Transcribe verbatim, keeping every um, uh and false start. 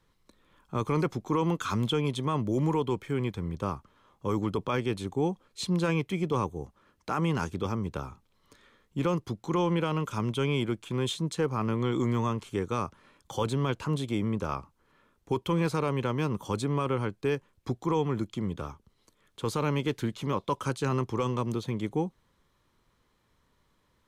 아, 그런데 부끄러움은 감정이지만 몸으로도 표현이 됩니다. 얼굴도 빨개지고 심장이 뛰기도 하고 땀이 나기도 합니다. 이런 부끄러움이라는 감정이 일으키는 신체 반응을 응용한 기계가 거짓말 탐지기입니다. 보통의 사람이라면 거짓말을 할 때 부끄러움을 느낍니다. 저 사람에게 들키면 어떡하지 하는 불안감도 생기고